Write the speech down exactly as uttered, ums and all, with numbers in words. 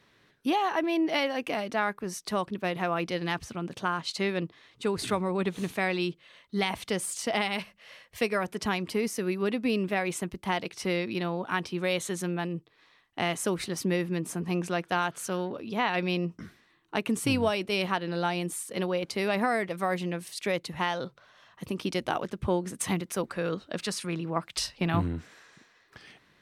Yeah, I mean, uh, like uh, Derek was talking about how I did an episode on The Clash too, and Joe Strummer would have been a fairly leftist uh, figure at the time too, so he would have been very sympathetic to, you know, anti-racism and uh, socialist movements and things like that. So yeah, I mean, I can see why they had an alliance in a way too. I heard a version of Straight to Hell. I think he did that with the Pogues. It sounded so cool. It just really worked, you know. Mm-hmm.